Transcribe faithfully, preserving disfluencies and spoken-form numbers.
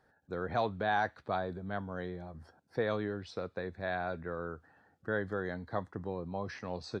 They're held back by the memory of failures that they've had or very, very uncomfortable emotional situations.